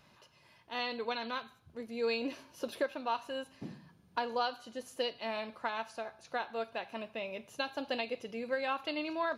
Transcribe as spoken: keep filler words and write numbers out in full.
And when I'm not reviewing subscription boxes, I love to just sit and craft, scrapbook, that kind of thing. It's not something I get to do very often anymore,